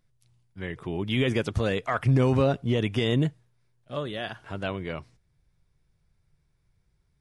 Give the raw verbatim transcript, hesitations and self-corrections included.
Very cool. You guys got to play Ark Nova yet again. Oh, yeah. How'd that one go?